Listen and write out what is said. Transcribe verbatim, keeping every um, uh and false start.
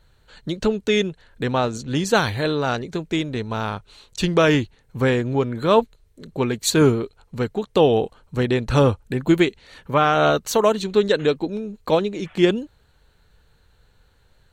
những thông tin để mà lý giải hay là những thông tin để mà trình bày về nguồn gốc của lịch sử, về quốc tổ, về đền thờ đến quý vị. Và sau đó thì chúng tôi nhận được cũng có những ý kiến